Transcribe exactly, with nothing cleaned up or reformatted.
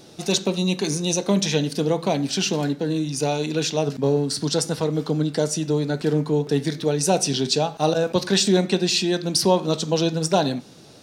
I też pewnie nie, nie zakończy się ani w tym roku, ani w przyszłym, ani pewnie i za ileś lat, bo współczesne formy komunikacji idą na kierunku tej wirtualizacji życia, ale podkreśliłem kiedyś jednym słowem, znaczy może jednym zdaniem.